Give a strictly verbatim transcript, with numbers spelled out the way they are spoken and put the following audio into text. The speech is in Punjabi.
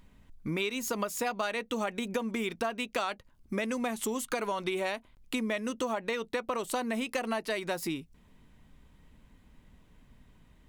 ਮੇਰੀ ਸਮੱਸਿਆ ਬਾਰੇ ਤੁਹਾਡੀ ਗੰਭੀਰਤਾ ਦੀ ਘਾਟ ਮੈਨੂੰ ਮਹਿਸੂਸ ਕਰਵਾਉਂਦੀ ਹੈ ਕਿ ਮੈਨੂੰ ਤੁਹਾਡੇ ਉੱਤੇ ਭਰੋਸਾ ਨਹੀਂ ਕਰਨਾ ਚਾਹੀਦਾ ਸੀ।